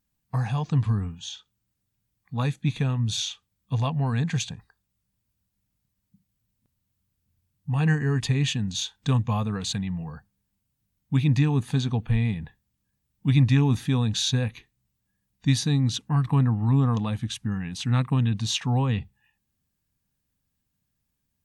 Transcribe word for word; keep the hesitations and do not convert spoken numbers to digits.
our health improves. Life becomes a lot more interesting. Minor irritations don't bother us anymore. We can deal with physical pain. We can deal with feeling sick. These things aren't going to ruin our life experience. They're not going to destroy